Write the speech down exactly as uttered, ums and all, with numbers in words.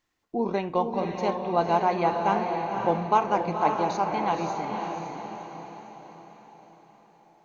Hurrengo kontzertua garai hartan bonbardaketak jasaten ari zen.